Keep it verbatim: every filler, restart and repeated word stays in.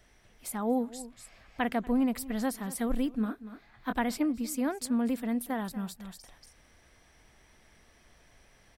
i segurs, perquè puguin expressar-se al seu ritme, apareixen visions molt diferents de les nostres.